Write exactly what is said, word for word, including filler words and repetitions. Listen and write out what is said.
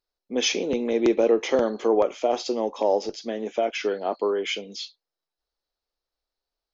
Machining may be a better term for what Fastenal calls its manufacturing operations.